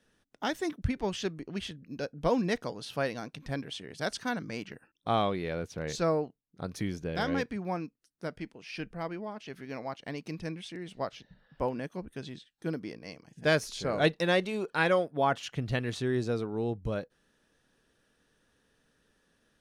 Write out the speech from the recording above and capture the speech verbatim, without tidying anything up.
I think people should be, we should, Bo Nickel is fighting on Contender Series. That's kind of major. Oh, yeah, that's right. So on Tuesday. That right? might be one that people should probably watch. If you're going to watch any Contender Series, watch Bo Nickel because he's going to be a name, I think. That's true. So, I, and I do, I don't watch Contender Series as a rule, but